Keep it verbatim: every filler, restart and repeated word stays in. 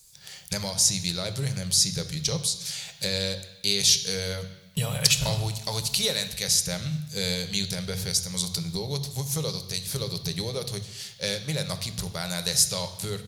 Nem a cé vé Library, hanem cé dupla vé Jobs. És ja, ahogy, ahogy kijelentkeztem, miután befejeztem az ottani dolgot, föladott egy, föladott egy oldalt, hogy mi lenne, ha kipróbálnád ezt a work